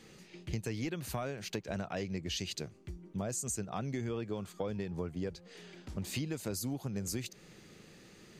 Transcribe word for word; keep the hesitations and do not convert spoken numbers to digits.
Hinter jedem Fall steckt eine eigene Geschichte. Meistens sind Angehörige und Freunde involviert und viele versuchen, den Süchtigen